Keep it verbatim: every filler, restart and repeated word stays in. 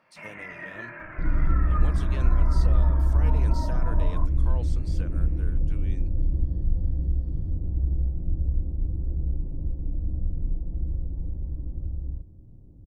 ten a.m. And once again, that's uh, Friday and Saturday at the Carlson Center. They're doing